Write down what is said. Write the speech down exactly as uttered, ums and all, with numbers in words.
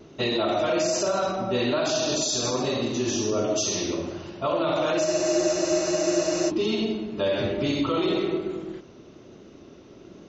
nella festa dell'ascensione di Gesù al cielo. È una festa tutti, dai più piccoli